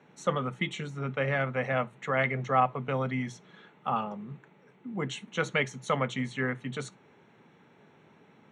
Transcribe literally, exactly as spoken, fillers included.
some of the features that they have. They have drag and drop abilities, um, which just makes it so much easier. If you just